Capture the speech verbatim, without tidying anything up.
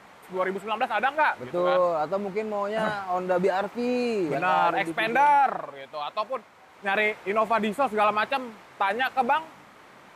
dua ribu sembilan belas ada nggak? Betul, gitu kan? Atau mungkin maunya Honda B R V. Benar, Expander gitu. Ataupun nyari Innova diesel segala macam, tanya ke Bang